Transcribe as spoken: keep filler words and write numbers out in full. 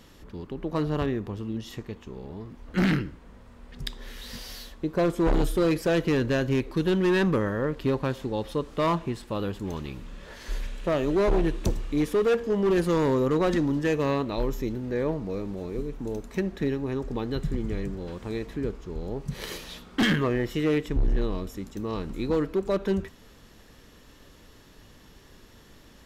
또 똑똑한 사람이면 벌써 눈치챘겠죠. Mikhail was so excited that he couldn't remember. 기억할 수가 없었다. His father's warning. 자, 요거하고 이제 또 이 so that 부문에서 여러 가지 문제가 나올 수 있는데요. 뭐요, 뭐 여기 뭐 can't 이런 거 해놓고 맞냐 틀리냐 이런 거 당연히 틀렸죠. 만약 시제일치 문제가 나올 수 있지만 이거를 똑같은